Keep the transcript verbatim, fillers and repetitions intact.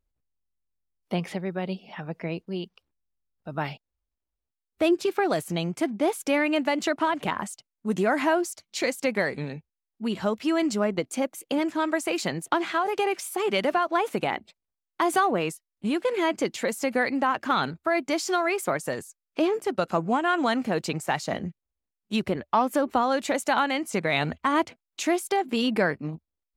Thanks, everybody. Have a great week. Bye-bye. Thank you for listening to this Daring Adventure podcast with your host, Trista Gurton. We hope you enjoyed the tips and conversations on how to get excited about life again. As always, you can head to trista gurton dot com for additional resources and to book a one-on-one coaching session. You can also follow Trista on Instagram at Trista V. Gurton.